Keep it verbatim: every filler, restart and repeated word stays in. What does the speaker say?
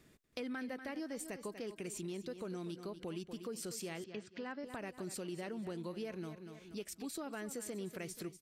El mandatario destacó que el crecimiento económico, político y social es clave para consolidar un buen gobierno y expuso avances en infraestructura